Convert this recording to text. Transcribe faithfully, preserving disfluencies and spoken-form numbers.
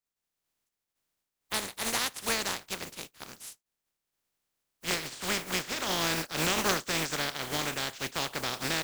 And, and that's where that give and take comes. Yeah, so we, we've hit on a number of things that I, I wanted to actually talk about next.